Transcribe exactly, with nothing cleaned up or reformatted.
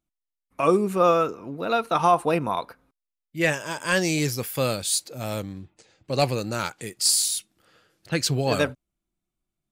over, well over the halfway mark. Yeah, Annie is the first, um, but other than that, it's it takes a while. They're,